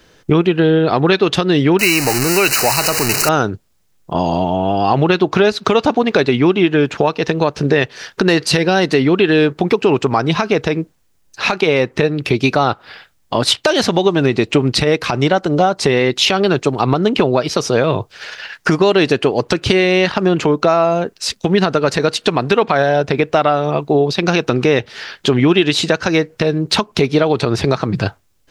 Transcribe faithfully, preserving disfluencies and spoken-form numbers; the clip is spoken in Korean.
요리를 아무래도 저는 요리 먹는 걸 좋아하다 보니까 어 아무래도 그래서 그렇다 보니까 이제 요리를 좋아하게 된 것 같은데 근데 제가 이제 요리를 본격적으로 좀 많이 하게 된 하게 된 계기가 어 식당에서 먹으면 이제 좀 제 간이라든가 제 취향에는 좀 안 맞는 경우가 있었어요. 그거를 이제 좀 어떻게 하면 좋을까 고민하다가 제가 직접 만들어 봐야 되겠다라고 생각했던 게 좀 요리를 시작하게 된 첫 계기라고 저는 생각합니다.